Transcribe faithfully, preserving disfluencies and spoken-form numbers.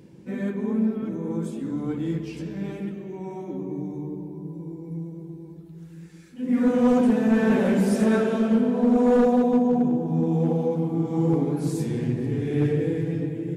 Ebulus judicetur, iudex servus